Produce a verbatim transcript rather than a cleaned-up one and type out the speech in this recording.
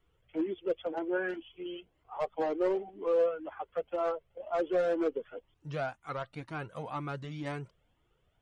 پێویست بە چەند هەنگاوێکی عەقلانە و لە حەقیقەتە ئاژایان نەدەکات. جا عێراقیەکان ئەو ئامادەییان